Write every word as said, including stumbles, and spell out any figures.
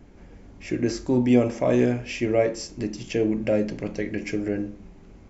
should the school be on fire she writes the teacher would die to protect the children